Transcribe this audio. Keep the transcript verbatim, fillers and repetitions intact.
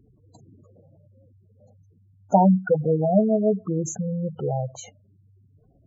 Танька Буланова, песня «Не плачь».